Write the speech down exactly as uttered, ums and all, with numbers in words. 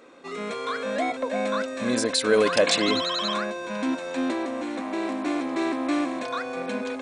The music's really catchy.